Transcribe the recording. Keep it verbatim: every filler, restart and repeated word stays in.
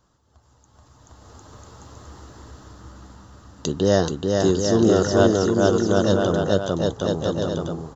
Тебе безумно рад этому, этому, этому, этому.